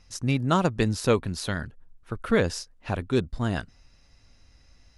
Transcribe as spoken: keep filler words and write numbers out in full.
need not have been so concerned, for Chris had a good plan.